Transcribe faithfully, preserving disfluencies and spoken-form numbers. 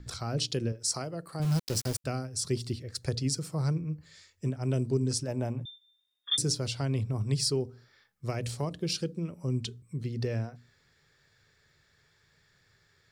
Zentralstelle Cybercrime hat. Das heißt, da ist richtig Expertise vorhanden. In anderen Bundesländern ist es wahrscheinlich noch nicht so weit fortgeschritten und wie der